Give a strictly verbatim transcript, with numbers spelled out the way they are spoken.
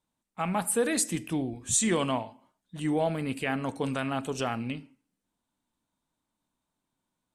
Ammazzeresti tu, sì o no, gli uomini che hanno condannato Gianni?